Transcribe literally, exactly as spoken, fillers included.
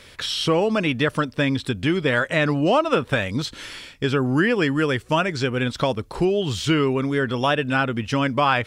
So many different things to do there. And one of the things is a really, really fun exhibit, and it's called the Cool Zoo. And we are delighted now to be joined by